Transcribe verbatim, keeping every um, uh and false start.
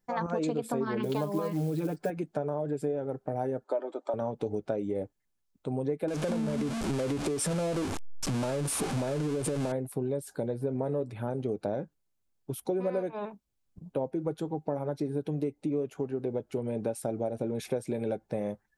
है ना, हाँ, हाँ, ये पूछे तो कि सही तुम्हारा बोले। क्या हुआ मतलब है। मुझे लगता है कि तनाव, जैसे अगर पढ़ाई आप कर रहे हो तो तनाव तो होता ही है। तो मुझे क्या लगता है ना, मेडि हम्म। मेडिटेशन और माइंड माइंड जैसे माइंडफुलनेस करने से मन और ध्यान जो होता है उसको भी मतलब एक हम्म। टॉपिक बच्चों को पढ़ाना चाहिए। जैसे तुम देखती हो छोटे छोटे बच्चों में दस साल बारह साल में स्ट्रेस लेने लगते हैं,